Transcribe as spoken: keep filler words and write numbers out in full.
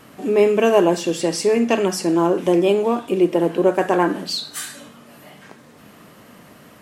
Membre de l'Associació Internacional de Llengua i Literatura Catalanes.